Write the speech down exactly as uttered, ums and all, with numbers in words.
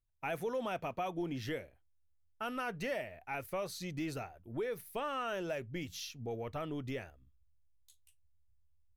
I follow my papa go Niger, and na there I first see desert wey fine like beach but water no dey am.